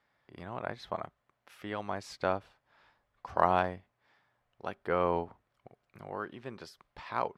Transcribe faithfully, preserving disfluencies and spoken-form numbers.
you know what, I just want to feel my stuff, cry, let go, or even just pout.